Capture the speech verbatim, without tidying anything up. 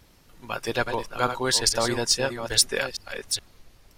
Baterako gakoez eztabaidatzea bestea.